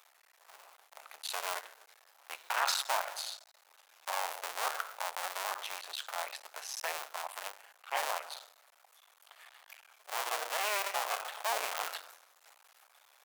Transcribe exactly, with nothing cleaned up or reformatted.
and consider the aspects of the work of our Lord Jesus Christ that the sin offering highlights. On the Day of Atonement,